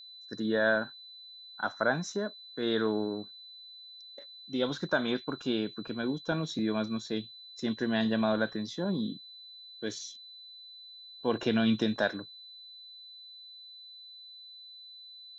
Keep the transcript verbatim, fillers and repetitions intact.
sería a Francia, pero digamos que también es porque, porque me gustan los idiomas, no sé, siempre me han llamado la atención y pues, ¿por qué no intentarlo?